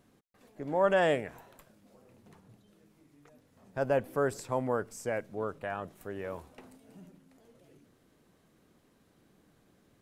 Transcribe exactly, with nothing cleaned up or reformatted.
Good morning. How'd that first homework set work out for you?